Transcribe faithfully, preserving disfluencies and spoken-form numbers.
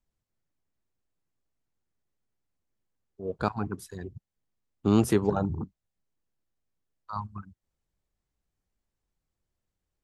โอ้เก้าวันกับแสนอืมสิบวันเก้าวัน